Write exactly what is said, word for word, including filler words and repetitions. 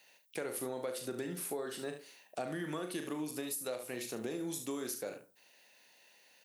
Cara, foi uma batida bem forte, né? A minha irmã quebrou os dentes da frente também, os dois, cara.